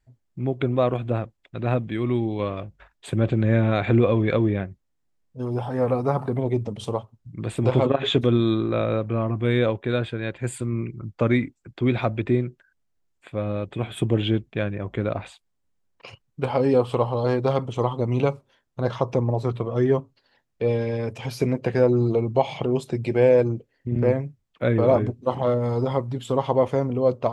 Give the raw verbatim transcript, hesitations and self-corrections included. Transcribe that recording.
ممكن بقى اروح دهب. دهب بيقولوا آه، سمعت ان هي حلوه قوي قوي يعني. أيوة دي حقيقة، لا دهب جميلة جدا بصراحة. بس ما دهب تطرحش بال... آه، بالعربيه او كده، عشان يعني تحس ان الطريق طويل حبتين، فتروح سوبر جيت يعني او كده احسن. دي حقيقة بصراحة، هي دهب بصراحة جميلة. هناك حتى المناظر طبيعية، آه، تحس إن أنت كده ال- البحر وسط الجبال، امم. فاهم. ايوه فلا ايوه. بصراحة دهب دي بصراحة بقى، فاهم اللي هو أنت